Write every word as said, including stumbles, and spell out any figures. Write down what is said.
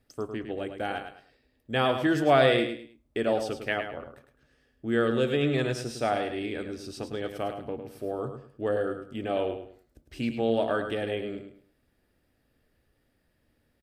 for people like that. Now, here's why it also can't work. We are living in a society, and this is something I've talked about before, where, you know, people are getting